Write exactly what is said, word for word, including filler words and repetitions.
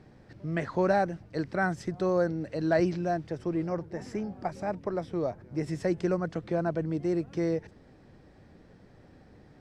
mejorar el tránsito en, en la isla entre sur y norte sin pasar por la ciudad. dieciséis kilómetros que van a permitir que